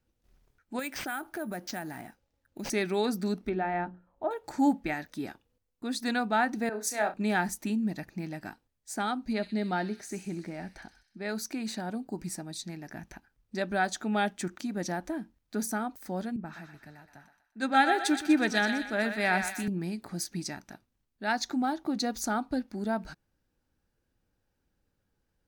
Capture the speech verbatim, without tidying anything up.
वो एक सांप का बच्चा लाया, उसे रोज दूध पिलाया और खूब प्यार किया। कुछ दिनों बाद वह उसे अपनी आस्तीन में रखने लगा। सांप भी अपने मालिक से हिल गया था, वह उसके इशारों को भी समझने लगा था। जब राजकुमार चुटकी बजाता तो सांप फौरन बाहर निकल आता। दोबारा चुटकी बजाने पर वह आस्तीन में घुस भी जाता। राजकुमार को जब सांप पर पूरा